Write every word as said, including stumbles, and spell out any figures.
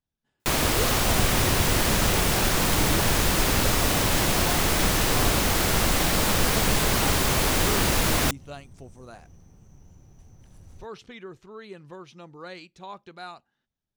Be thankful for that. First Peter three and verse number eight talked about